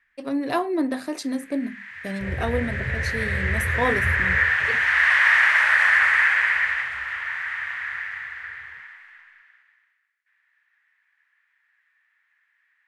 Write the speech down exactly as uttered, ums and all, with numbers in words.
يبقى من الاول ما ندخلش الناس بينا، يعني من الاول ما ندخلش الناس خالص من